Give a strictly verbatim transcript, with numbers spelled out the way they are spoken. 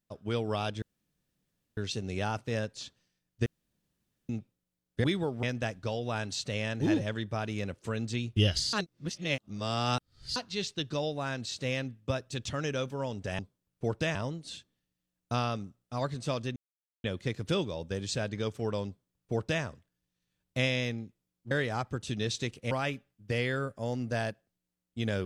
Will Rogers in the offense. The, we were in that goal line stand, Ooh. had everybody in a frenzy. Yes. Not just the goal line stand, but to turn it over on down, fourth downs. Um, Arkansas didn't, you know, kick a field goal. They decided to go for it on fourth down. And very opportunistic and right there on that, you know,